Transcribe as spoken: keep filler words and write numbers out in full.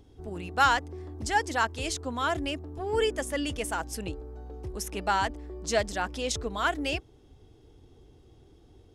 पूरी बात जज राकेश कुमार ने पूरी तसल्ली के साथ सुनी। उसके बाद जज राकेश कुमार ने